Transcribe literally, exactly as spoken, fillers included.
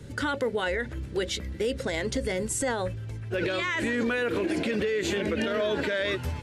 copper wire, which they plan to then sell. They got yes. a few medical conditions, but they're okay.